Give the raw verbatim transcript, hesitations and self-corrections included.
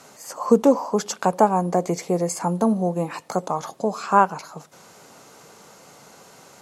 Хөдөө хөрч гадаа гандаад ирэхээр самдан хүүгийн атгад орохгүй хаа гарах вэ?